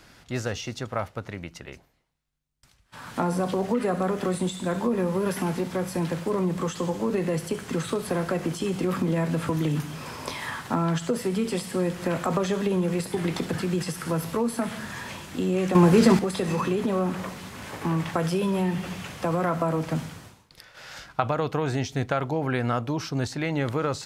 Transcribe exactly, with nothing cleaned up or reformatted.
и защите прав потребителей. За полугодие оборот розничной торговли вырос на три процента к уровню прошлого года и достиг трёхсот сорока пяти целых трёх десятых миллиардов рублей, что свидетельствует об оживлении в республике потребительского спроса. И это мы видим после двухлетнего падения товарооборота. Оборот розничной торговли на душу населения вырос